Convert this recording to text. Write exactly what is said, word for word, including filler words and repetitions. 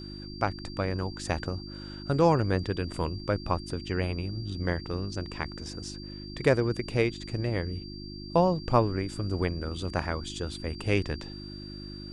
backed by an oak settle, and ornamented in front by pots of geraniums, myrtles, and cactuses, together with a caged canary, all probably from the windows of the house just vacated.